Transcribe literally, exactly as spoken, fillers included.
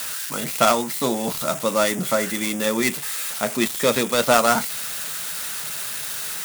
Mae'n llawn llwch a byddai'n rhaid i fi newid a gwisgo rhywbeth arall.